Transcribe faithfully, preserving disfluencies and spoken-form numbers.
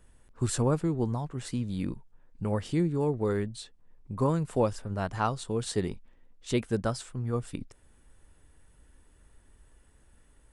Whosoever will not receive you, nor hear your words, going forth from that house or city, shake the dust from your feet.